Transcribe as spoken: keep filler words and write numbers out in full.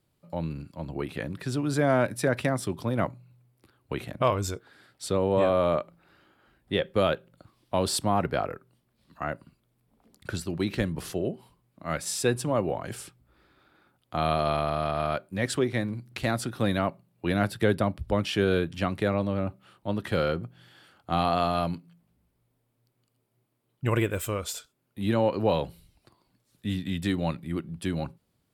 on on the weekend because it was our it's our council cleanup weekend. Oh, is it? So yeah, uh, yeah but I was smart about it, right? Because the weekend before, I said to my wife, uh, "Next weekend, council cleanup. We're gonna have to go dump a bunch of junk out on the on the curb." Um, you want to get there first. You know, well, you, you do want you do want